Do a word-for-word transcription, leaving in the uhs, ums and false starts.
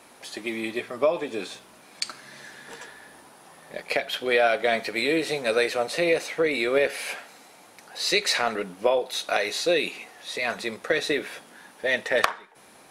to give you different voltages. Now, caps we are going to be using are these ones here, three U F, six hundred volts A C. Sounds impressive, fantastic.